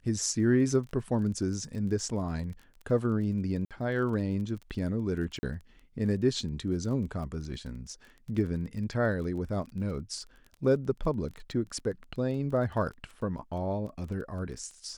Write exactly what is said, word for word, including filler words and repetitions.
His series of performances in this line, covering the entire range of piano literature, in addition to his own compositions, given entirely without notes, led the public to expect playing by heart from all other artists.